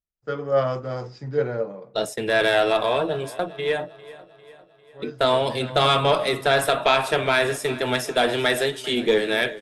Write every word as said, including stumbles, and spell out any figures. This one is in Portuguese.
Pelo da da Cinderela. Da Cinderela. Olha, não sabia. Pois é, Então, é então, é uma mo- então essa parte é mais assim, tem umas cidades mais antigas, né?